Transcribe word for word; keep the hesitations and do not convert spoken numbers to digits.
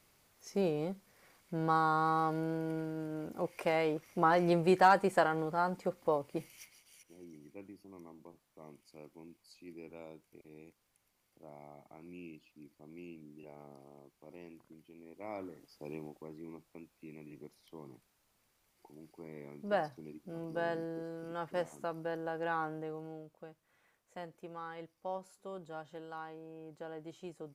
Sì? Ma mm, ok, ma gli invitati saranno tanti o pochi? E gli invitati sono abbastanza, considera che tra amici, famiglia, parenti in generale saremo quasi un'ottantina di persone. Comunque ho Beh, intenzione di un farlo bel- una abbastanza festa grande. bella grande comunque. Senti, ma il posto già ce l'hai, già l'hai deciso